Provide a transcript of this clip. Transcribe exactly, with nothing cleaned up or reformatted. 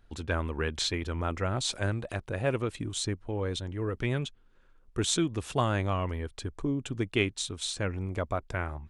down the Red Sea to Madras, and, at the head of a few sepoys and Europeans, pursued the flying army of Tipu to the gates of Seringapatam.